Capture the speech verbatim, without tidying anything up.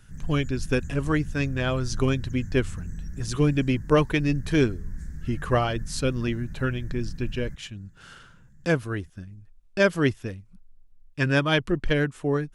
point is that everything now is going to be different, is going to be broken in two, he cried, suddenly returning to his dejection. Everything, everything. And am I prepared for it?